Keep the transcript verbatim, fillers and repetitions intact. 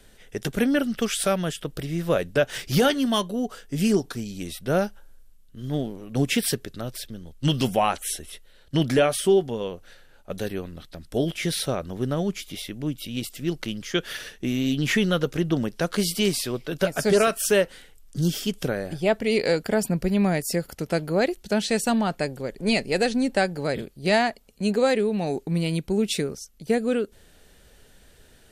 Это примерно то же самое, что прививать, да. Я не могу вилкой есть, да. Ну, научиться пятнадцать минут, ну, двадцать. Ну, для особо одаренных там полчаса, но вы научитесь и будете есть вилкой, и ничего, и ничего не надо придумать. Так и здесь. Вот эта Нет, операция нехитрая. Я прекрасно понимаю тех, кто так говорит, потому что я сама так говорю. Нет, я даже не так говорю. Я не говорю, мол, у меня не получилось. Я говорю,